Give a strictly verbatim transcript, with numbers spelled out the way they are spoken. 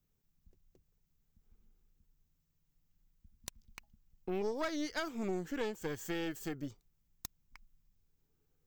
Nwowa yi ahunu nhwiren fɛfɛɛfɛ bi.